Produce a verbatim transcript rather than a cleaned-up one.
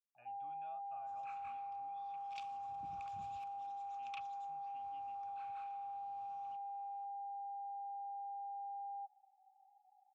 Elle donna à l'Empire russe de nombreux généraux et conseillers d'État.